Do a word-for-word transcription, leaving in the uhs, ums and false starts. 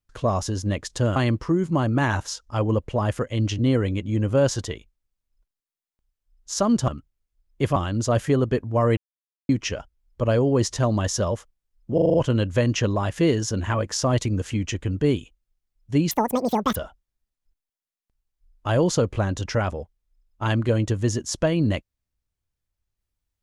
classes next term. If I improve my maths, I will apply for engineering at university. Sometimes, if I feel a bit worried about the future, but I always tell myself what an adventure life is and how exciting the future can be. These thoughts make me feel better. I also plan to travel. I am going to visit Spain next